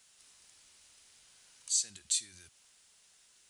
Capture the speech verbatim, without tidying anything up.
send it to the